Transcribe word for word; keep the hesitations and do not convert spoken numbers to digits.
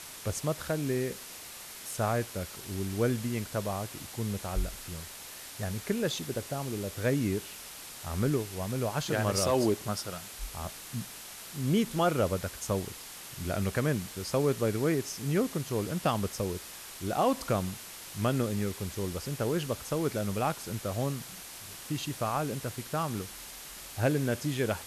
بس ما تخلي سعادتك والويل بينج تبعك يكون متعلق فيهم. يعني كل شيء بدك تعمله لتغير اعمله واعمله عشر يعني مرات. يعني صوت مثلا مية مرة بدك تصوت، لأنه كمان تصوت by the way it's in your control. انت عم بتصوت، الاوتكم منه in your control، بس انت واجبك تصوت، لأنه بالعكس انت هون في شيء فعال انت فيك تعمله. هل النتيجة رح